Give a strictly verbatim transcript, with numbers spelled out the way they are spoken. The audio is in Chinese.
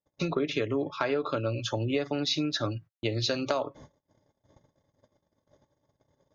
轻轨铁路还有可能从椰风新城延伸到